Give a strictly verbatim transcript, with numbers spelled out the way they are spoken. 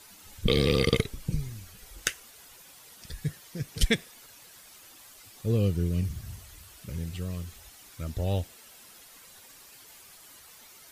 Hello everyone, my name's Ron. And I'm Paul.